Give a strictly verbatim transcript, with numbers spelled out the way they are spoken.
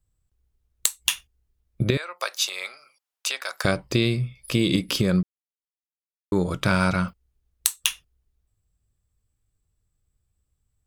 Dero pachieng tye ka kati ki i kin otara.